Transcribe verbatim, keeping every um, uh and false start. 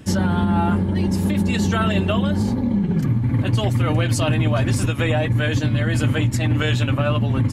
It's, uh, I think it's fifty Australian dollars. It's all through a website anyway. This is the V eight version. There is a V ten version available.